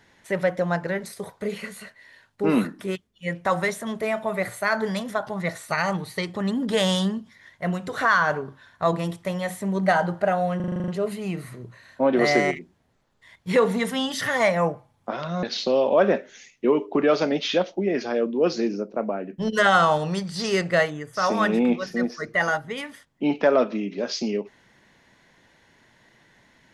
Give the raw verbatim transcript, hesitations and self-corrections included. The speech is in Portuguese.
Você vai ter uma grande surpresa, Hum, porque talvez você não tenha conversado, nem vá conversar, não sei, com ninguém. É muito raro alguém que tenha se mudado para onde eu vivo. onde você vive? Eu vivo em Israel. Ah, é só. Olha, eu curiosamente já fui a Israel duas vezes a trabalho. Não, me diga isso. Aonde que Sim, você sim, foi? sim. Tel Aviv? Em Tel Aviv, assim, eu